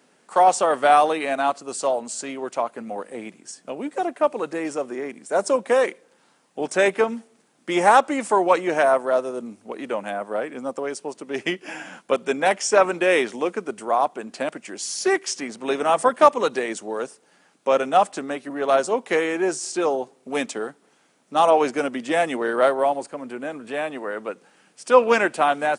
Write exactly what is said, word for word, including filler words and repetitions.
Across our valley and out to the Salton Sea, we're talking more eighties. Now, we've got a couple of days of the eighties. That's okay. We'll take them. Be happy for what you have rather than what you don't have, right? Isn't that the way it's supposed to be? But the next seven days, look at the drop in temperature. sixties, believe it or not, for a couple of days worth, but enough to make you realize, okay, it is still winter. Not always going to be January, right? We're almost coming to an end of January, but still wintertime. That's